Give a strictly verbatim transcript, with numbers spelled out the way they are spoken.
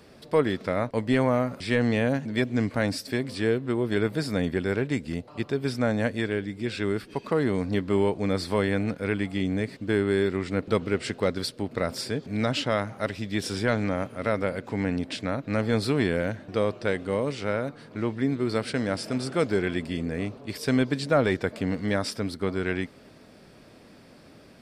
Pospolita objęła ziemię w jednym państwie, gdzie było wiele wyznań, wiele religii. I te wyznania i religie żyły w pokoju. Nie było u nas wojen religijnych, były różne dobre przykłady współpracy. Nasza archidiecezjalna Rada Ekumeniczna nawiązuje do tego, że Lublin był zawsze miastem zgody religijnej i chcemy być dalej takim miastem zgody religijnej.